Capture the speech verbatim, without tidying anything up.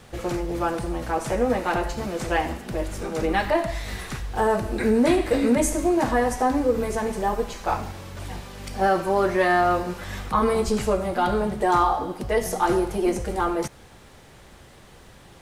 Հիվանդություն ենք ասելու, մենք առաջինը մեզ վրա են վերցնում օրինակը, մենք մեզ թվում է Հայաստանում, որ մեզանից լավը չկա, որ ամեն ինչ ինչ որ մենք անում ենք դա, գիտես, եթե ես գնամ